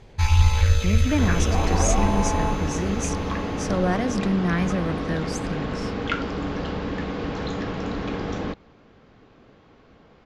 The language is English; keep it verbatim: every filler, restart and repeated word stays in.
We've been asked to see some disease, so let us do neither of those things.